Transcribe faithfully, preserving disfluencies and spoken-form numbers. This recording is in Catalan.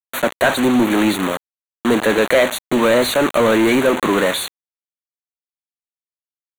afectats d'immobilisme, mentre que aquests obeeixen a la llei del progrés.